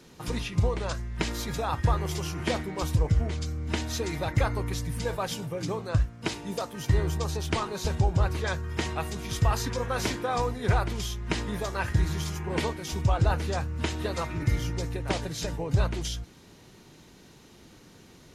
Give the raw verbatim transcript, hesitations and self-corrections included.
Βρει χειμώνα, σιδά πάνω στο σουγιά του μαστροπού. Σε είδα κάτω και στη φλέβα σου βελώνα. Είδα τους νέους να σε σπάνε σε κομμάτια, αφού έχει σπάσει πρόταση τα όνειρά τους. Είδα να χτίζεις τους προδότες σου παλάτια, για να πλουτίζουνε και τα τρισεγγονά τους.